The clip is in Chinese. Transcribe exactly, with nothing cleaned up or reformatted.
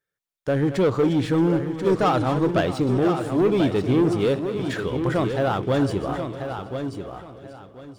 但是这和一生对大唐和百姓谋福利的颠结扯不上太大关系吧？